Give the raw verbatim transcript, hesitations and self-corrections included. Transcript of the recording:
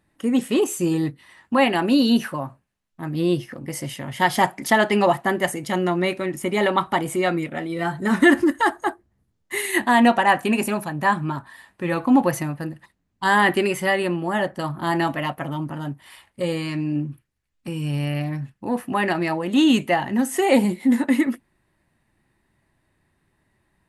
Qué difícil. Bueno, a mi hijo, a mi hijo, qué sé yo. Ya, ya, ya lo tengo bastante acechándome. con- sería lo más parecido a mi realidad, la verdad. Ah, no, pará, tiene que ser un fantasma. Pero, ¿cómo puede ser un fantasma? Ah, tiene que ser alguien muerto. Ah, no, pará, perdón, perdón. Eh, eh, uf, bueno, a mi abuelita, no sé.